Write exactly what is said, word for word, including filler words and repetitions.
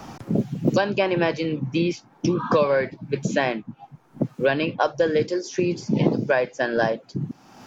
One can imagine these two covered with sand, running up the little streets in the bright sunlight.